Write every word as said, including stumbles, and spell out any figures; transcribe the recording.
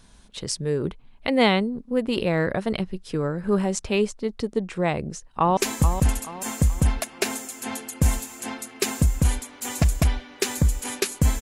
mood, and then, with the air of an epicure who has tasted to the dregs all, all, all